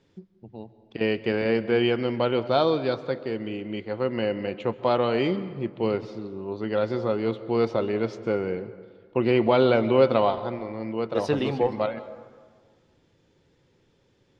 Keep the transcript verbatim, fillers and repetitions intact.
Ujú. Que quedé debiendo en varios lados, ya hasta que mi, mi jefe me, me echó paro ahí y pues, pues, gracias a Dios pude salir este de... Porque igual anduve trabajando, ¿no? Anduve Es el trabajando sí en limbo. varias...